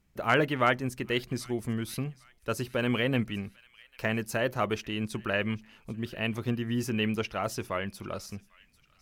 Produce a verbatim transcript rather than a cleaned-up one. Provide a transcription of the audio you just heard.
aller Gewalt ins Gedächtnis rufen müssen, dass ich bei einem Rennen bin, keine Zeit habe, stehen zu bleiben und mich einfach in die Wiese neben der Straße fallen zu lassen.